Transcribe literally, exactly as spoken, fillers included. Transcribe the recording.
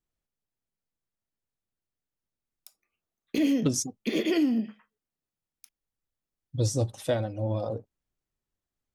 بالضبط. بالضبط فعلًا هو